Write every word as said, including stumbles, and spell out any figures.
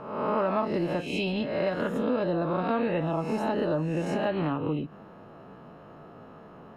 Dopo la morte di Fazzini, le attrezzature del laboratorio vennero acquistate dall'Università di Napoli.